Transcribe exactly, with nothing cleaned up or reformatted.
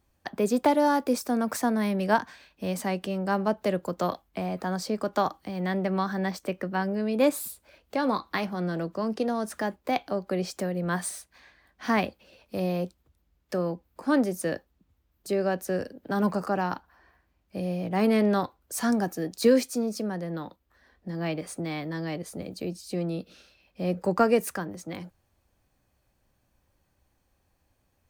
デジタルアーティストの草野恵美が、えー、最近頑張ってること、えー、楽しいこと、えー、何でも話していく番組です。今日も iPhone の録音機能を使ってお送りしております。はい、えー、っと本日じゅうがつなのかから、えー、来年のさんがつじゅうしちにちまでの長いですね長いですねじゅういち、じゅうに、えー、ごかげつかんですね。